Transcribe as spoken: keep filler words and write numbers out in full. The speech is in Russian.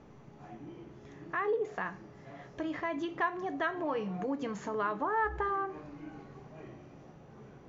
Алиса, приходи ко мне домой, будем салавата.